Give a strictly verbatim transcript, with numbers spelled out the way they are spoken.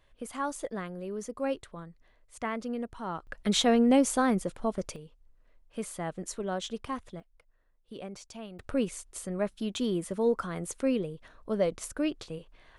His house at Langley was a great one, standing in a park and showing no signs of poverty. His servants were largely Catholic. He entertained priests and refugees of all kinds freely, although discreetly,